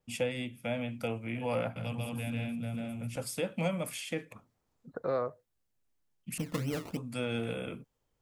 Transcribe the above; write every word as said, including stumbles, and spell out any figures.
يشيك، فاهم، انترفيو، ويحضر فلان فلان، شخصيات مهمة في الشركة. اه. مش ممكن ياخد